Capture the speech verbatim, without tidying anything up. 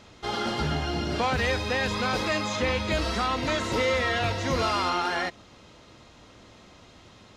But if there's nothing shaking come this here July.